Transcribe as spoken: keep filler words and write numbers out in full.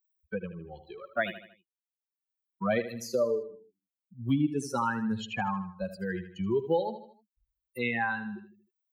fit and we won't do it. Right. Right? And so we designed this challenge that's very doable, and